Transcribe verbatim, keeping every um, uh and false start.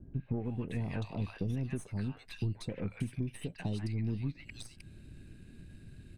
wurde er auch als Sänger bekannt und veröffentlichte eigene Musik.